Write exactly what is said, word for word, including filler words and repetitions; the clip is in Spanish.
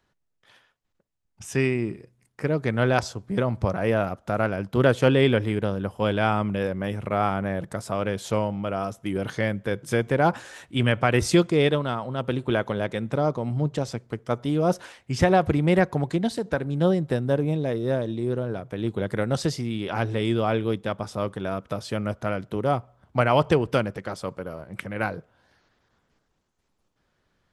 Sí, creo que no la supieron por ahí adaptar a la altura. Yo leí los libros de los Juegos del Hambre, de Maze Runner, Cazadores de Sombras, Divergente, etcétera, y me pareció que era una, una película con la que entraba con muchas expectativas, y ya la primera como que no se terminó de entender bien la idea del libro en la película. Creo, no sé si has leído algo y te ha pasado que la adaptación no está a la altura. Bueno, a vos te gustó en este caso, pero en general.